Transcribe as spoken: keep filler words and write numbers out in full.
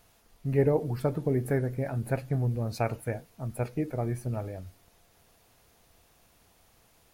Gero gustatuko litzaidake antzerki munduan sartzea, antzerki tradizionalean.